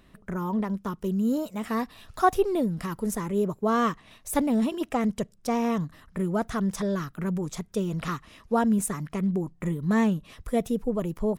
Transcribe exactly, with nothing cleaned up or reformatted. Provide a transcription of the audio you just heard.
ร้องดังต่อไปนี้นะคะข้อที่หนึ่งค่ะคุณสารีบอกว่าเสนอให้มีการจดแจ้งหรือว่าทำฉลากระบุชัดเจนค่ะว่ามีสารกันบูดหรือไม่เพื่อที่ผู้บริโภค